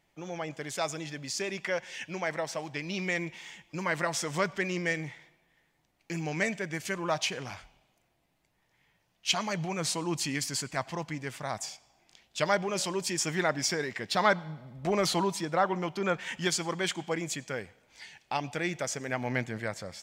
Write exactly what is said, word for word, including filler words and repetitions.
Nu mă mai interesează nici de biserică, nu mai vreau să aud de nimeni, nu mai vreau să văd pe nimeni. În momente de felul acela, cea mai bună soluție este să te apropii de frați. Cea mai bună soluție e să vii la biserică. Cea mai bună soluție, dragul meu tânăr, e să vorbești cu părinții tăi. Am trăit asemenea momente în viața asta.